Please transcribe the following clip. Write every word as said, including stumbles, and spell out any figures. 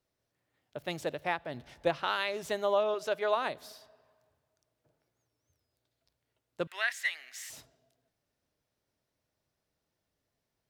of things that have happened, the highs and the lows of your lives, the blessings